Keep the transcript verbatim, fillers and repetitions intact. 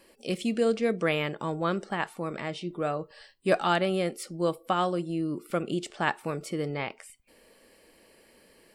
If you build your brand on one platform as you grow, your audience will follow you from each platform to the next.